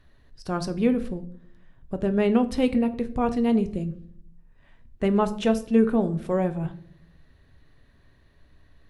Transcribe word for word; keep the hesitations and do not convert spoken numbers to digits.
Stars are beautiful, but they may not take an active part in anything. They must just look on forever.